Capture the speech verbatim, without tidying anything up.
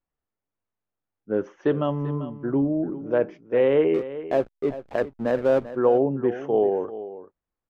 The simum blew that day as it had never blown before.